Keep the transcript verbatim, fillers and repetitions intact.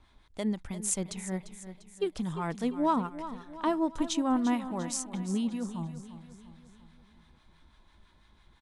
Then the prince said to her, "You can hardly walk. I will put you on my horse and lead you home."